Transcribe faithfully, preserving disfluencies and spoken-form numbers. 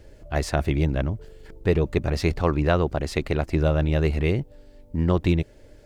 a esa vivienda, ¿no? Pero que parece que está olvidado, parece que la ciudadanía de Jerez no tiene